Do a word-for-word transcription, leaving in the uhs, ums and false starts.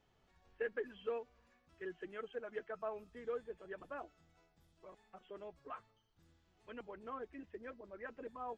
se pensó que el señor se le había escapado un tiro y que se había matado. Pues, sonó ¡plá! Bueno, pues no, es que el señor cuando había trepado